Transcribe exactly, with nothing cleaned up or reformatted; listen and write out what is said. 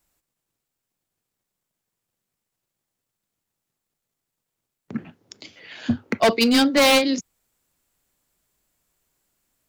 Opinión del